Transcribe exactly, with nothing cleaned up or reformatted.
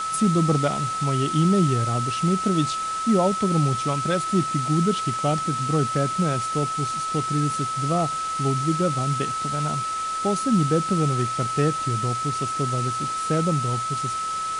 Svi dobar dan, moje ime je Radoš Mitrović i u Autogramu ću vam predstaviti gudački kvartet broj petnaest opus sto trideset dva Ludviga van Beethovena. Poslednji Beethovenovi kvarteti od opusa sto dvadeset sedam do opusa